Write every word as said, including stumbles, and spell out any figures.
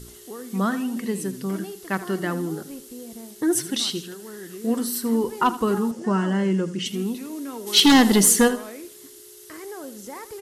mai încrezător ca totdeauna. În sfârșit, ursul apăru cu alaiul obișnuit și adresă